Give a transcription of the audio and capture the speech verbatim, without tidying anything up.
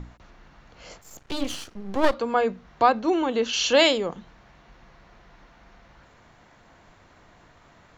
спишь боту мою подумали шею